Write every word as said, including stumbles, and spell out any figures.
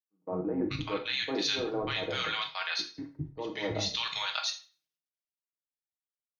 Kalle juhtis, panin pöörlevad marjast, mis tolmu edasi.